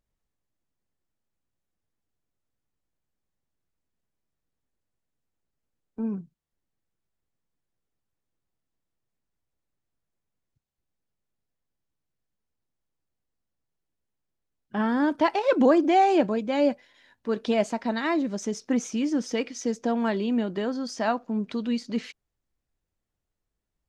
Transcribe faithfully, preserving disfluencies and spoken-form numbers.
Hum. Ah, tá. É, boa ideia, boa ideia. Porque é sacanagem, vocês precisam, eu sei que vocês estão ali, meu Deus do céu, com tudo isso de